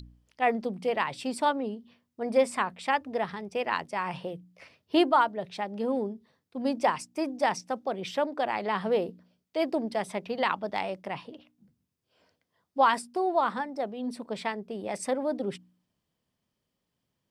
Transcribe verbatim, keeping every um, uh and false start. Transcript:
कारण तुमचे राशी स्वामी म्हणजे साक्षात ग्रहांचे राजा आहेत. ही बाब लक्षात घेऊन तुम्ही जास्तीत जास्त परिश्रम करायला हवे, ते तुमच्यासाठी लाभदायक राहील. वास्तू, वाहन, जमीन, सुखशांती या सर्व दृष्टी